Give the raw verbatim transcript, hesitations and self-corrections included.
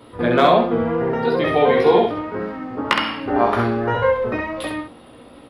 And now, just before we go, ah,